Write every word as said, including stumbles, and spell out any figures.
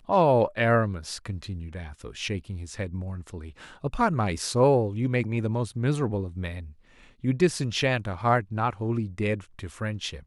"Oh, Aramis," continued Athos, shaking his head mournfully, "upon my soul, you make me the most miserable of men. You disenchant a heart not wholly dead to friendship.